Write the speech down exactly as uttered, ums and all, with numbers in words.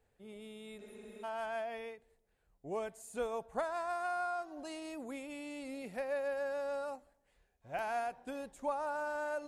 Light, what so proudly we hailed at the twilight